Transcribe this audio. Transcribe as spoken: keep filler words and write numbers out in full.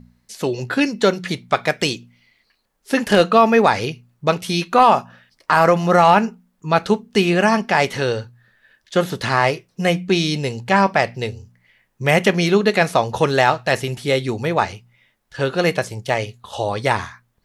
สูงขึ้นจนผิดปกติซึ่งเธอก็ไม่ไหวบางทีก็อารมณ์ร้อนมาทุบตีร่างกายเธอจนสุดท้ายในปีหนึ่งเก้าแปดหนึ่งแม้จะมีลูกด้วยกันสองคนแล้วแต่ซินเทียอยู่ไม่ไหวเธอก็เลยตัดสินใจขอหย่า